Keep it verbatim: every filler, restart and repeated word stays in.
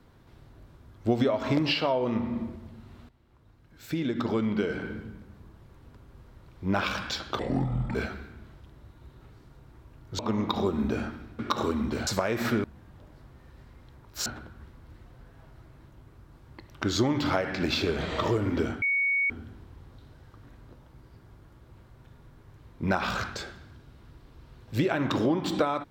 wo wir auch hinschauen, viele Gründe, Nachtgründe, Sorgengründe, Gründe, Zweifel, gesundheitliche Gründe, Nacht, wie ein Grunddatum